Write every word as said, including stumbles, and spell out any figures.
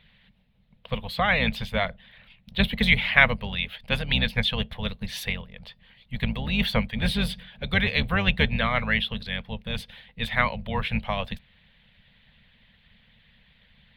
political science is that just because you have a belief doesn't mean it's necessarily politically salient. You can believe something. This is a good, a really good non-racial example of this is how abortion politics